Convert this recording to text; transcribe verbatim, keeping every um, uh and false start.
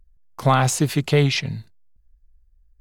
classification.